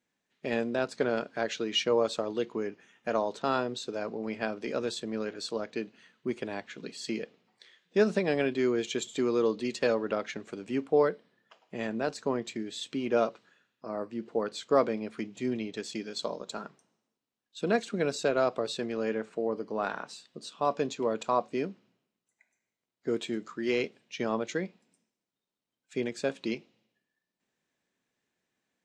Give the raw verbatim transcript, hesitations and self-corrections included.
And that's going to actually show us our liquid at all times so that when we have the other simulator selected, we can actually see it. The other thing I'm going to do is just do a little detail reduction for the viewport, and that's going to speed up our viewport scrubbing if we do need to see this all the time. So next we're going to set up our simulator for the glass. Let's hop into our top view, go to Create Geometry, Phoenix F D.